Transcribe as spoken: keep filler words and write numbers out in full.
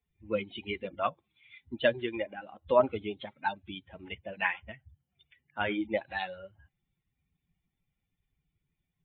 vậy chỉ nghĩ tầm đó chẳng dừng nè đã lọ toán của dương chặt đam bị thầm để tờ đài đấy hay nè đã